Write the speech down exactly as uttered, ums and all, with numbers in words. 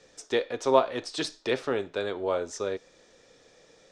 It's, di- it's a lot. It's just different than it was. Like